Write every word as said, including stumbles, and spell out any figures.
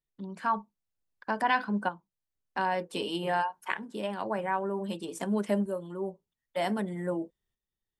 Ừm, không, ơ, cái đó không cần. Ờ, chị, ờ, sẵn chị đang ở quầy rau luôn thì chị sẽ mua thêm gừng luôn để mình luộc.